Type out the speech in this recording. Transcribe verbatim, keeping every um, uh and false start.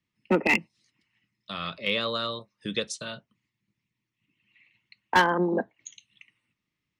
Okay. Uh, A L L, who gets that? Um,